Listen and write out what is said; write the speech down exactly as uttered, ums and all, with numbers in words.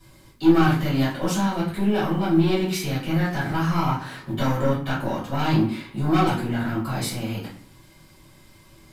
Imartelijat osaavat kyllä olla mieliksi ja kerätä rahaa, mutta odottakoot vain, Jumala kyllä rankaisee heitä.